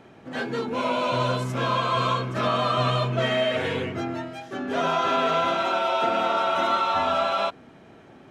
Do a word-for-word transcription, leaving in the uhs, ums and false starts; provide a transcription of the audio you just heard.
And the walls come tumbling down.